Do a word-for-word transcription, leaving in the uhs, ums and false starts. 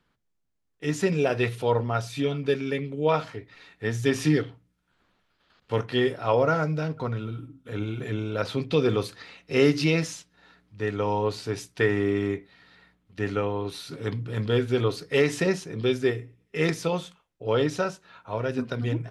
es en la deformación del lenguaje. Es decir, porque ahora andan con el, el- el asunto de los eyes, de los, este, de los, en, en vez de los eses, en vez de esos o esas, ahora ya Ujú. también